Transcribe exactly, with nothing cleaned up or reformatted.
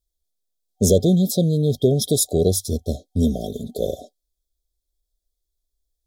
Зато нет сомнений в том, что скорость эта немаленькая.